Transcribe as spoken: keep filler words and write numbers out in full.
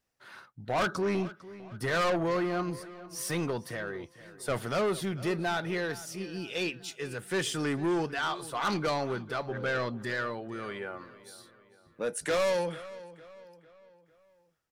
Barkley, Darrell Williams, Singletary. So for those who did not hear, C E H is officially ruled out, so I'm going with double-barrel Darrell Williams. Let's go.